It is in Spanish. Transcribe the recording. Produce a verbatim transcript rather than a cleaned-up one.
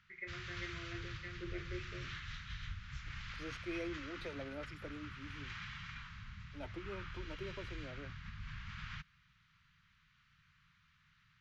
¿Qué más me ha llamado la atención tu parte de todo? Pues es que hay muchas, la verdad sí estaría difícil. La tuya, tú, la tuya ¿cuál sería? A ver.